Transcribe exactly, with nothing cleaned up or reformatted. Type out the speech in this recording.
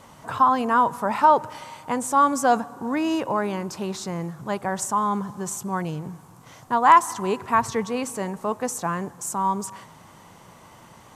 calling out for help, and psalms of reorientation, like our psalm this morning. Now, last week, Pastor Jason focused on Psalms